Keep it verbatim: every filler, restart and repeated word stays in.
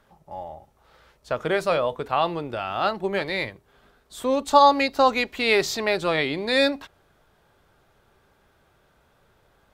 어. 자, 그래서요. 그 다음 문단 보면은 수천 미터 깊이의 심해저에 있는